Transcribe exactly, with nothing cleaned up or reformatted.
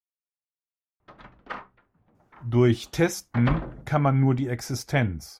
Durch Testen kann man nur die Existenz